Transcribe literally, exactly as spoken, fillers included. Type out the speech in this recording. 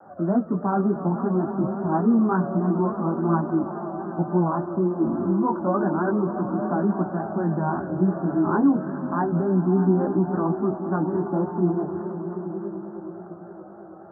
veću pažnju poklanjati starijima nego mlađim populaciji. Zbog toga, naravno, što se starih očekuje da više znaju, a i da im dubije u prošlost za decenije